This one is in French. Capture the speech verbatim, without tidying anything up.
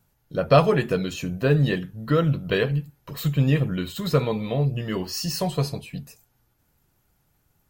La parole est à Monsieur Daniel Goldberg, pour soutenir le sous-amendement numéro six cent soixante-huit.